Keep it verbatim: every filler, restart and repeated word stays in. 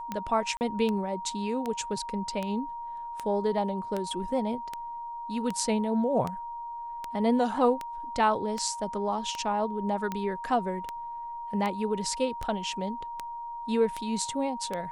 The parchment being read to you, which was contained, folded and enclosed within it, you would say no more, and in the hope, doubtless, that the lost child would never be recovered, and that you would escape punishment, you refused to answer.